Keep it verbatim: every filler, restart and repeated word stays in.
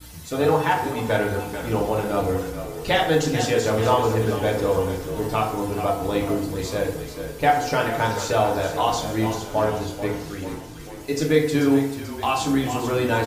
So they don't have to be better than, you know, one another. Cat mentioned this yesterday. I was on with him in Bento, and we were talking a little bit about the Lakers, and they said, Cat was trying to kind of sell that Austin Reaves is part of this big three. It's a big two. Austin Reaves was really nice.